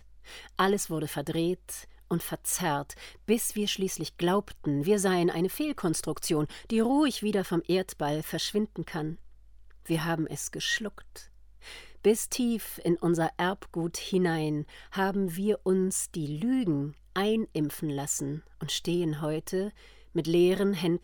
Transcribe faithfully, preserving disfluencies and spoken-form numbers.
Alles wurde verdreht und verzerrt, bis wir schließlich glaubten, wir seien eine Fehlkonstruktion, die ruhig wieder vom Erdball verschwinden kann. Wir haben es geschluckt. Bis tief in unser Erbgut hinein haben wir uns die Lügen einimpfen lassen und stehen heute mit leeren Händen